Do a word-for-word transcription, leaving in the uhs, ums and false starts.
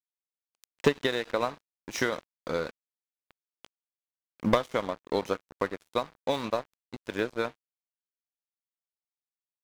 Tek geriye kalan şu e, baş parmak olacak paket tutan. Onu da ittireceğiz ve